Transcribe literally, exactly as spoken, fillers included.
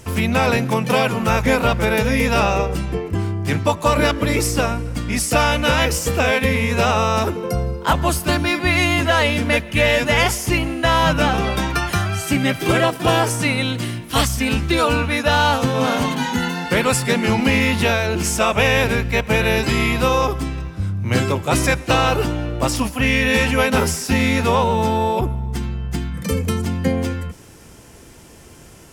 Final encontrar una guerra perdida. Tiempo corre a prisa y sana esta herida. Aposté mi vida y me quedé sin nada. Si me fuera fácil, fácil te olvidaba. Pero es que me humilla el saber que he perdido. Me toca aceptar, pa' sufrir yo he nacido.